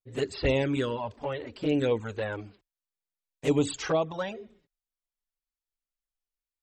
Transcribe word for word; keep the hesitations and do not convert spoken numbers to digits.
that Samuel appoint a king over them. It was troubling.